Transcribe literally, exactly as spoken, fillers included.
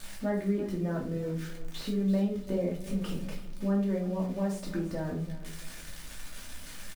Marguerite did not move. She remained there thinking, wondering what was to be done.